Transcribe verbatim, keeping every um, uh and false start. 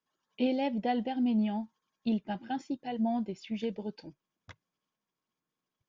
Élève d'Albert Maignan, il peint principalement des sujets bretons.